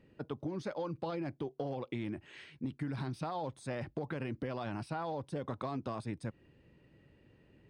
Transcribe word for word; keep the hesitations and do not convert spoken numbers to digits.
kun se on painettu all in, niin kyllähän sä oot se pokerin pelaajana, sä oot se, joka kantaa siitä se